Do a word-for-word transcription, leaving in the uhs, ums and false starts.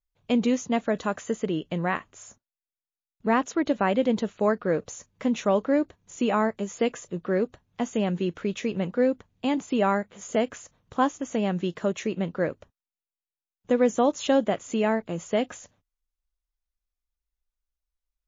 Induced nephrotoxicity in rats. Rats were divided into four groups: control group, C R six group, S A M V pretreatment group, and C R six plus S A M V co-treatment group. The results showed that C R six